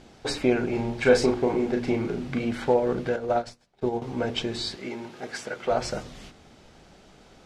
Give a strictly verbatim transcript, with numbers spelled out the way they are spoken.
atmosphere in dressing room in the team before the last two matches in Ekstraklasa?